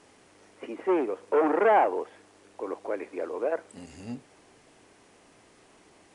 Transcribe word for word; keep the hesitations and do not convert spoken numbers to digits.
sinceros, honrados, con los cuales dialogar. Uh-huh.